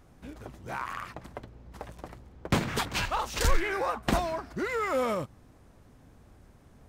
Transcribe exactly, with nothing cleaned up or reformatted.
I'll show you what for!